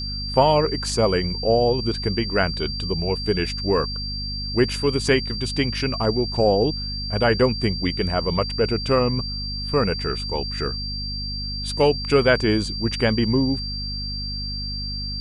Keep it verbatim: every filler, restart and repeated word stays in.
far excelling all that can be granted to the more finished work, which for the sake of distinction I will call, and I don't think we can have a much better term, furniture sculpture. Sculpture, that is, which can be moved